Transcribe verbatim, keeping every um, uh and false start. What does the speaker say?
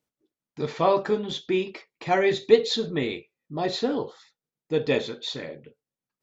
The falcon's beak carries bits of me, myself, the desert said.